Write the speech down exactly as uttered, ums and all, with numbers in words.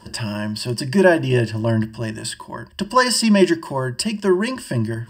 the time, so it's a good idea to learn to play this chord. To play a C major chord, take the ring finger